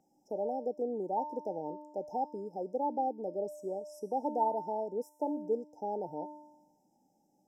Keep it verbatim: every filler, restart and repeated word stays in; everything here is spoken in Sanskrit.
शरणागतिं निराकृतवान्। तथापि हैदराबाद् नगरस्य सुबहदारः रुस्तम् दिल् खानः